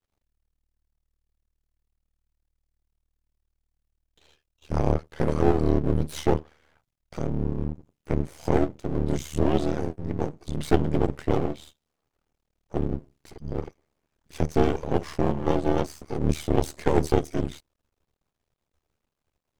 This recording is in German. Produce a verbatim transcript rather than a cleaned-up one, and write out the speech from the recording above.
Ja, keine Ahnung, also man wird sich doch ähm, dann freut, wenn man sich so sehr in jemand, also du bist ja mit jemandem close. Und äh, ich hatte auch schon mal sowas, äh, nicht so das Chaos erzählt.